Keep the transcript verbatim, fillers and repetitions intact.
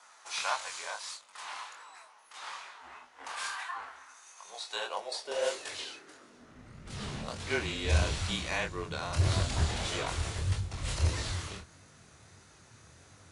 Shot, I guess. Almost dead, almost dead. Not good, he, uh, he aggroed on. Yeah.